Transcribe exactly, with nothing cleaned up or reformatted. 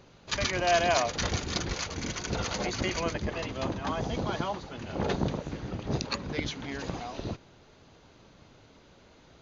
figure that out. These people in the committee vote no. I think my helmsman knows. I think it's from here out.